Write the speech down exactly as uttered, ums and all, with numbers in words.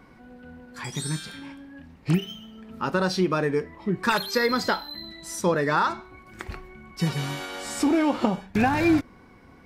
買いたくなっちゃうね。え、新しいバレル、はい、買っちゃいました。それがじゃじゃん、それはライ